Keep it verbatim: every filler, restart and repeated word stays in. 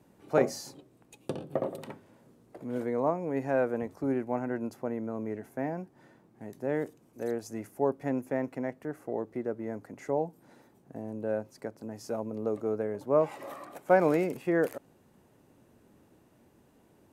place. Moving along, we have an included one hundred twenty millimeter fan right there. There's the four pin fan connector for P W M control, and uh, it's got the nice Zalman logo there as well. Finally, here